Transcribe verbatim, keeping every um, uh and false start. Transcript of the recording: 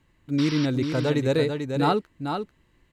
ನೀರಿನಲ್ಲಿ ಕದಡಿದರೆ ನಾಲ್ಕ್ ನಾಲ್ಕ್